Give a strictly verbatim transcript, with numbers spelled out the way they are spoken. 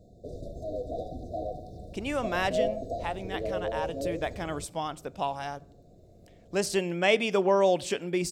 Can you imagine having that kind of attitude, that kind of response that Paul had? Listen, maybe the world shouldn't be